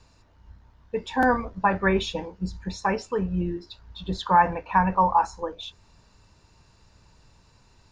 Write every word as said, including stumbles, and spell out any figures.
The term vibration is precisely used to describe mechanical oscillation.